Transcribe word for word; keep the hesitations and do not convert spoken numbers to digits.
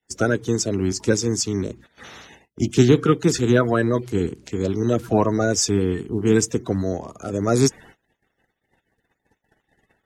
están aquí en San Luis, que hacen cine, y que yo creo que sería bueno que, que de alguna forma se hubiera este como, además de